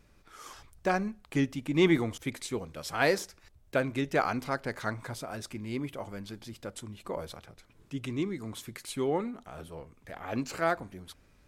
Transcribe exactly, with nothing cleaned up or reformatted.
Dann gilt die Genehmigungsfiktion. Das heißt, dann gilt der Antrag der Krankenkasse als genehmigt, auch wenn sie sich dazu nicht geäußert hat. Die Genehmigungsfiktion, also der Antrag, um den es